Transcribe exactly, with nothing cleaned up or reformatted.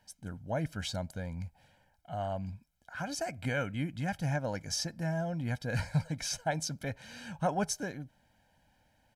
their wife or something. Um, how does that go? Do you do you have to have a, like a sit down? Do you have to like sign some? What's the